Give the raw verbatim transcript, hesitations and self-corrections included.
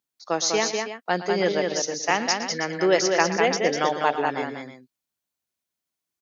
Escòcia van tenir representants en ambdues cambres del nou Parlament.